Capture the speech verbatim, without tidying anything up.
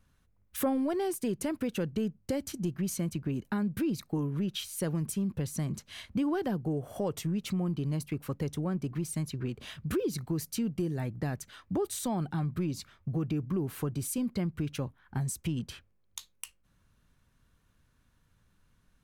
From Wednesday, temperature dey thirty degrees centigrade and breeze go reach seventeen percent. The weather go hot reach Monday next week for thirty-one degrees centigrade. Breeze go still dey like that. Both sun and breeze go dey blow for the same temperature and speed.